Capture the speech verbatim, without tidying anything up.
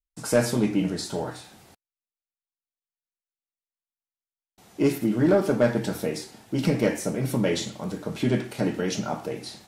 successfully been restored. If we reload the web interface, we can get some information on the computed calibration update.